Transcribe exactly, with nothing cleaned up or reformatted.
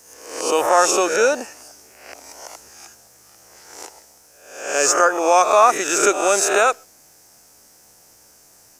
So far so good. He's starting to walk off. He just took one step.